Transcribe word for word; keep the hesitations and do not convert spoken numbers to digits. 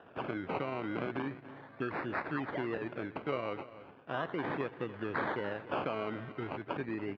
to Sean Libby. This is three two eight and Dog. Authorship of this uh, song is attributed